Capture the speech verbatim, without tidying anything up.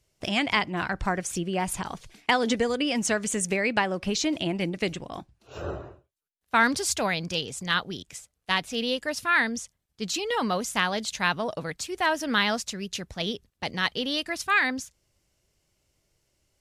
and Aetna are part of C V S Health. Eligibility and services vary by location and individual. Farm to store in days, not weeks. That's eighty Acres Farms. Did you know most salads travel over two thousand miles to reach your plate, but not eighty Acres Farms?